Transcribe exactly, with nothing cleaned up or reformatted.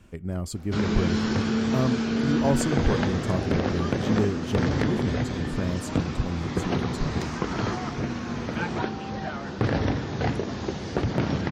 right now, so give me a break. Um, you also importantly talk about the Gilets Jaunes movement in France in twenty eighteen.